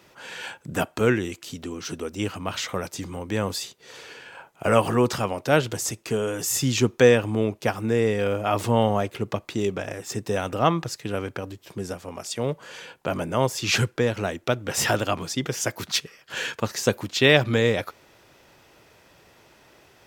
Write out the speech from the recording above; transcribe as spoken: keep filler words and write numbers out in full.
d'Apple et qui, je dois dire, marche relativement bien aussi. Alors l'autre avantage, bah, c'est que si je perds mon carnet euh, avant avec le papier, bah, c'était un drame parce que j'avais perdu toutes mes informations. Bah, maintenant, si je perds l'iPad, bah, c'est un drame aussi parce que ça coûte cher. Parce que ça coûte cher, mais...